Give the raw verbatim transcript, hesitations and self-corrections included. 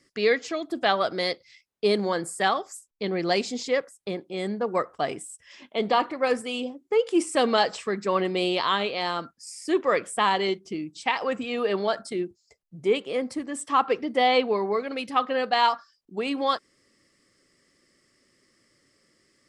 spiritual development in oneself, in relationships, and in the workplace. And Doctor Rosie, thank you so much for joining me. I am super excited to chat with you and want to dig into this topic today, where we're going to be talking about, we want